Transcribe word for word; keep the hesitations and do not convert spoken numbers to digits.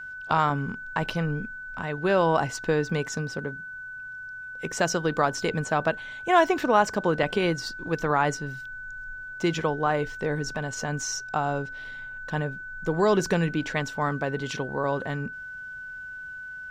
um, I can, I will, I suppose, make some sort of excessively broad statements out. But, you know, I think for the last couple of decades, with the rise of digital life, there has been a sense of kind of the world is going to be transformed by the digital world, and